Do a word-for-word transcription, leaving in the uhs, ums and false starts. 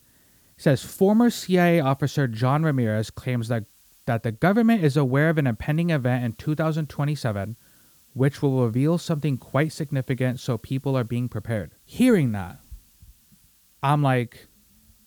It says, former C I A officer John Ramirez claims that, that the government is aware of an impending event in two thousand twenty-seven, which will reveal something quite significant, so people are being prepared. Hearing that, I'm like,